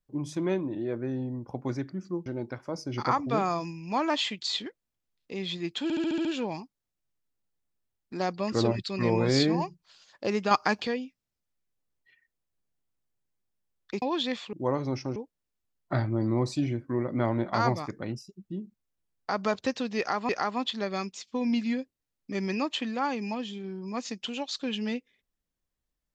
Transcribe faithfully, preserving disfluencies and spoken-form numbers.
une semaine et avait, il me proposait plus, Flo. J'ai l'interface et j'ai pas Ah trouvé. bah moi là je suis dessus et je l'ai toujours. hein. La bande Tu vas dans sonne ton émotion, Explorer, elle est dans accueil. Et en haut j'ai Flo. ou alors ils ont changé. Ah, mais moi aussi j'ai Flo là. Mais on est- Ah avant, bah c'était pas ici. si ah bah peut-être au dé- avant avant tu l'avais un petit peu au milieu, mais maintenant tu l'as et moi je moi c'est toujours ce que je mets.